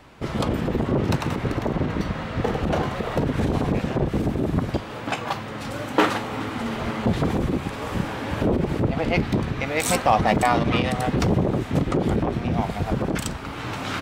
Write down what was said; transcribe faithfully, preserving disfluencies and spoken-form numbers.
เอ็ม เอ็กซ์ เอ็ม เอ็กซ์ ให้ต่อสายกาวตรงนี้นะครับตรงนี้ออกนะครับ